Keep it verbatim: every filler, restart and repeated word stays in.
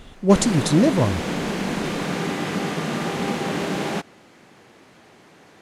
What are you to live on?